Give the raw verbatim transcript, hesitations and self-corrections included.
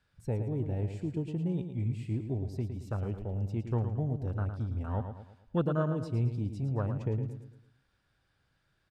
在未来数周之内允许五岁以下儿童接种莫德纳疫苗。莫德纳目前已经完成